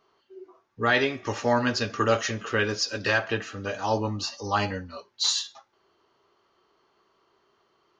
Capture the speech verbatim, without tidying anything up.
Writing, performance and production credits adapted from the album's liner notes.